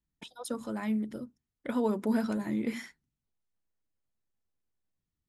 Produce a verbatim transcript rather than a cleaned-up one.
要求荷兰语的，然后我又不会荷兰语。